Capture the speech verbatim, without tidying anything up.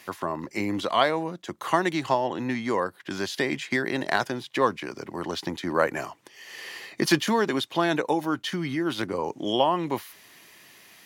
From Ames, Iowa to Carnegie Hall in New York to the stage here in Athens, Georgia that we're listening to right now. It's a tour that was planned over two years ago, long before